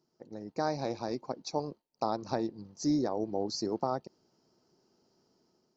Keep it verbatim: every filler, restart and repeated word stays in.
迪尼街係喺葵涌，但係唔知有無小巴嘅